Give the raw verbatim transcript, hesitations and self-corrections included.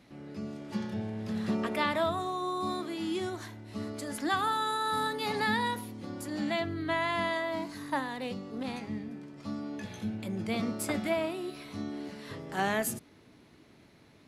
I got over you just long enough to let my heartache mend, and then today I